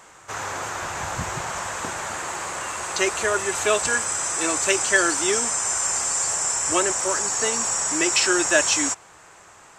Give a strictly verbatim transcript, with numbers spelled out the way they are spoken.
Take care of your filter. It'll take care of you. One important thing, make sure that you